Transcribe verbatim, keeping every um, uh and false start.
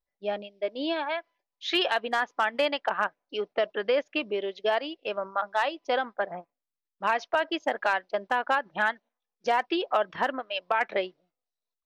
यह निंदनीय है। श्री अविनाश पांडे ने कहा कि उत्तर प्रदेश की बेरोजगारी एवं महंगाई चरम पर है। भाजपा की सरकार जनता का ध्यान जाति और धर्म में बांट रही है।